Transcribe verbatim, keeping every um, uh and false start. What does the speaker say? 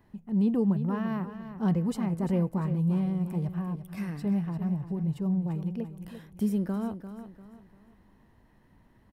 อันนี้ดูเหมือนว่าเด็กผู้ชายจะเร็วกว่าในแง่กายภาพใช่ไหมคะถ้าหมอพูดในช่วงวัยเล็กๆจริงๆก็